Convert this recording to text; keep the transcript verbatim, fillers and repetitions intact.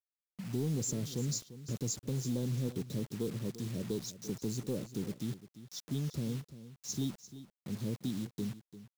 During the sessions, participants learn how to cultivate healthy habits through physical activity, screen time, sleep, and healthy eating.